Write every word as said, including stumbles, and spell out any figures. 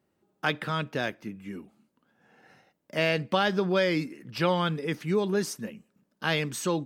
I contacted you. And by the way, John, if you're listening, I am so